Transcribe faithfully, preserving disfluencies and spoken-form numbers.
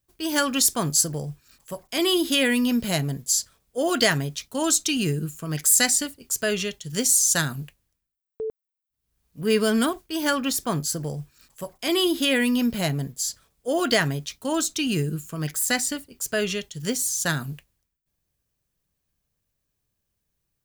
be held responsible for any hearing impairments or damage caused to you from excessive exposure to this sound. We will not be held responsible for any hearing impairments or damage caused to you from excessive exposure to this sound.